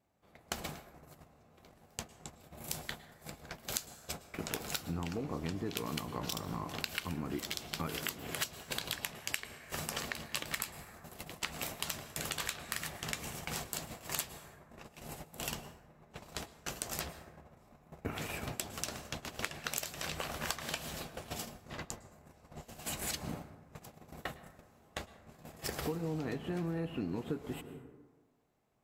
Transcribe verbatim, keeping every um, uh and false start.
ちょっと何本か限定とはなあかんからな、あんまり。はい。これをね、エスエヌエス に載せて